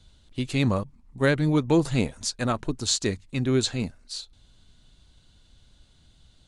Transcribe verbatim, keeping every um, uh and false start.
He came up, grabbing with both hands, and I put the stick into his hands.